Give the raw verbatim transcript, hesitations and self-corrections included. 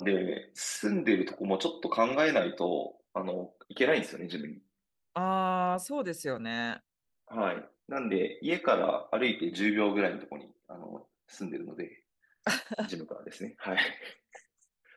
で、住んでるとこもちょっと考えないと、あの、いけないんですよね、ジムに。ああ、そうですよね。はい。なんで、家から歩いてじゅうびょうぐらいのところに、あの、住んでるので、ジムからですね。はい。